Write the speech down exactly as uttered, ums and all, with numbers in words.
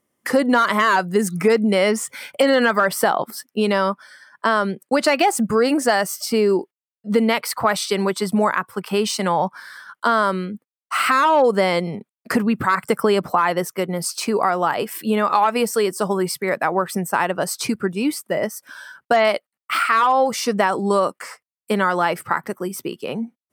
could not have this goodness in and of ourselves, you know, um, which I guess brings us to the next question, which is more applicational. Um, how then could we practically apply this goodness to our life? You know, obviously it's the Holy Spirit that works inside of us to produce this, but how should that look in our life, practically speaking?